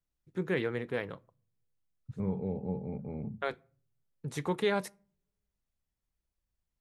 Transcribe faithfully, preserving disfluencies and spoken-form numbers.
いっぷんくらい読めるくらいの。おうおうおうおうおう。あ、自己啓発